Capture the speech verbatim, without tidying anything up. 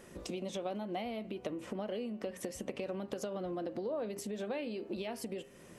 Він живе на небі, там в хмаринках, це все таке романтизовано в мене було, він собі живе, і я собі